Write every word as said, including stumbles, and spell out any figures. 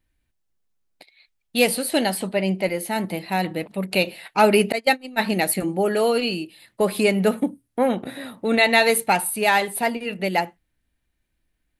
Y eso suena súper interesante, Halber, porque ahorita ya mi imaginación voló y cogiendo una nave espacial, salir de la